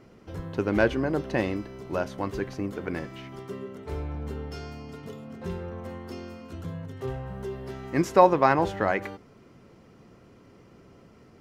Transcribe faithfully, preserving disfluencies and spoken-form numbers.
To the measurement obtained, less one sixteenth of an inch. Install the vinyl strike.